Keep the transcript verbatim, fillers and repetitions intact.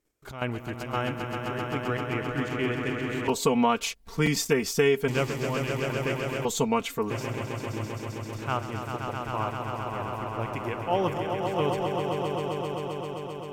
kind with your time. Greatly, greatly appreciate it. Thank you so much. Please stay safe, and everyone, thank you so much for listening. I'd like to get all of the episodes.